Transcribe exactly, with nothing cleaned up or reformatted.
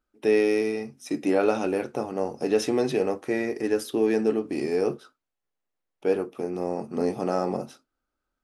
de si tira las alertas o no. Ella sí mencionó que ella estuvo viendo los videos, pero pues no, no dijo nada más.